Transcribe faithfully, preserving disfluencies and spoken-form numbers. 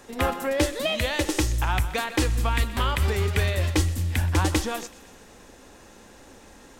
Yes, I've got to find my baby. I just